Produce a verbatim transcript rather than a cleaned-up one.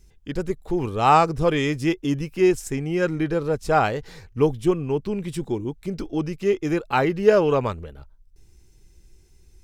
এটাতে খুব রাগ ধরে যে এদিকে সিনিয়র লিডাররা চায় লোকজন নতুন কিছু করুক, কিন্তু ওদিকে এদের আইডিয়া ওরা মানবে না।